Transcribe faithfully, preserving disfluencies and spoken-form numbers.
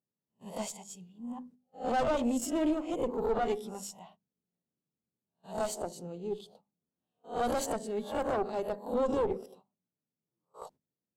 私たちみんな、長い道のりを経てここまで来ました。私たちの勇気と、私たちの生き方を変えた行動力と、